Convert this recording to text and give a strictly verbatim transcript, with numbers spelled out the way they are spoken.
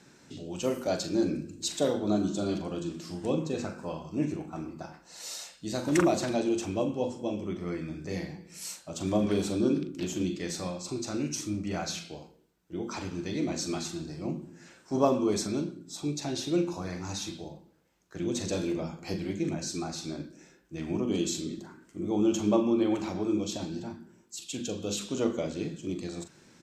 오 절까지는 십자가 고난 이전에 벌어진 두 번째 사건을 기록합니다. 이 사건도 마찬가지로 전반부와 후반부로 되어 있는데 전반부에서는 예수님께서 성찬을 준비하시고 그리고 가룟유대에게 말씀하시는 내용, 후반부에서는 성찬식을 거행하시고 그리고 제자들과 베드로에게 말씀하시는 내용으로 되어 있습니다. 우리가 오늘 전반부 내용을 다 보는 것이 아니라 십칠 절부터 십구 절까지 주님께서